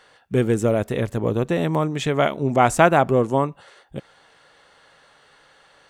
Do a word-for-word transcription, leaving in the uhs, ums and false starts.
به وزارت ارتباطات اعمال میشه و اون وسط ابراروان